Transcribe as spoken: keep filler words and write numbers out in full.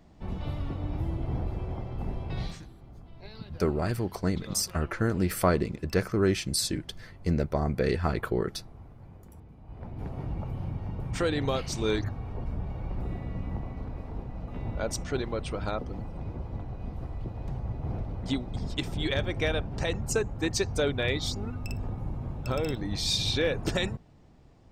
The rival claimants are currently fighting a declaration suit in the Bombay High Court. Pretty much, Luke. That's pretty much what happened. You, if you ever get a penta-digit donation, holy shit, pen